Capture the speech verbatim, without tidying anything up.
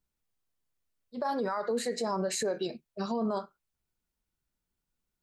一般女二都是这样的设定。然后呢？